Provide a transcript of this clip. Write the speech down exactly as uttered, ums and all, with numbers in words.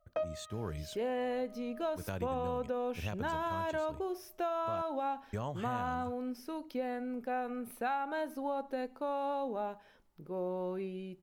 these stories Siedzi gospodarz na rogu stoła, ma un sukienkan, same złote koła, goi